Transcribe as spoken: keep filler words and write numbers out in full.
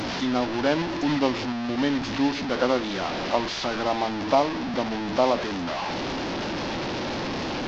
inaugurem un dels moments durs de cada dia, el sagramental de muntar la tenda.